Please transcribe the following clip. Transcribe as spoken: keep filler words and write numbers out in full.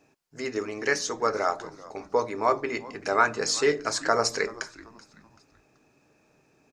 Vide un ingresso quadrato, con pochi mobili e davanti a sé la scala stretta.